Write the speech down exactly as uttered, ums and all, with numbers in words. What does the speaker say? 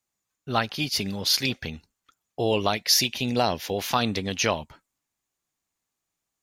Like eating or sleeping, or like seeking love or finding a job.